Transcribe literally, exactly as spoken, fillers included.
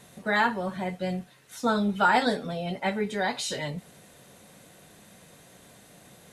gravel had been flung violently in every direction.